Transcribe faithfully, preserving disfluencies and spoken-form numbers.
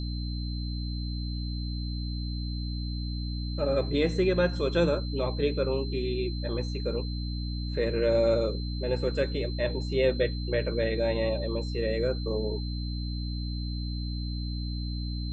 BSc के बाद सोचा था नौकरी करूं कि एमएससी करूं। फिर अ, मैंने सोचा कि एमसीए बेटर रहेगा या एमएससी रहेगा, तो